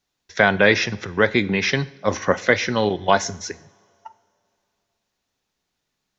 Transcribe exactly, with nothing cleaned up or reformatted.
Foundation for Recognition of Professional Licensing.